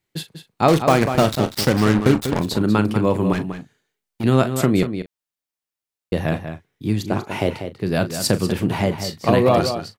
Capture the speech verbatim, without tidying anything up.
I was buying a personal trimmer in Boots once, and a man came over and went, you know that trimmer your hair? Use that head, because it had several different heads. Oh, right.